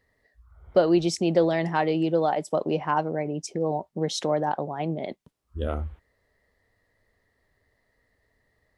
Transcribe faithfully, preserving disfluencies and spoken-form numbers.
but we just need to learn how to utilize what we have already to restore that alignment. Yeah.